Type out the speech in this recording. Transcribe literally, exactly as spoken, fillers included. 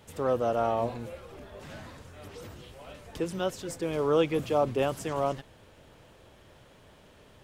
throw that out. And Kismet's just doing a really good job dancing around